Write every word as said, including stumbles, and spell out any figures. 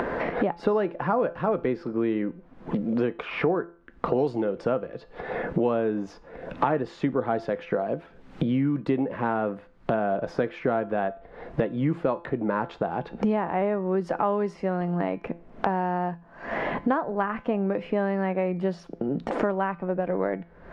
Yeah. So like how it, how it basically, the short Cole's notes of it was, I had a super high sex drive. You didn't have uh, a sex drive that that you felt could match that. Yeah, I was always feeling like, uh, not lacking, but feeling like I just, for lack of a better word,